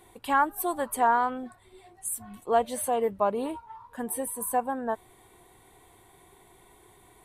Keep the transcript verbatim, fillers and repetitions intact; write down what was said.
The council, the town's legislative body, consists of seven members.